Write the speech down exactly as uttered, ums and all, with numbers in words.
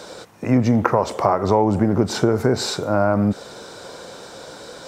Eugene Cross Park has always been a good surface. Um,